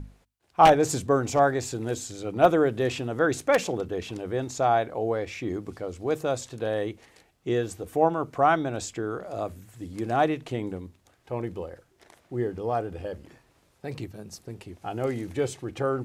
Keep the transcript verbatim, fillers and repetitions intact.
Hi, this is Bern Sargis, and this is another edition, a very special edition of Inside O S U, because with us today is the former Prime Minister of the United Kingdom, Tony Blair. We are delighted to have you. Thank you, Vince. Thank you. I know you've just returned